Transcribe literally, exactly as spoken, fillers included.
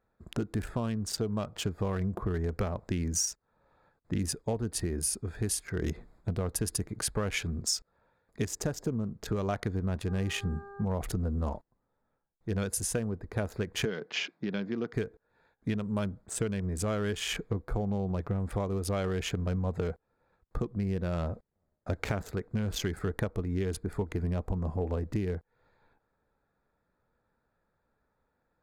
that define so much of our inquiry about these these oddities of history and artistic expressions, it's testament to a lack of imagination more often than not. You know, it's the same with the Catholic Church. You know, if you look at, you know, my surname is Irish, O'Connell, my grandfather was Irish, and my mother put me in a, a Catholic nursery for a couple of years before giving up on the whole idea.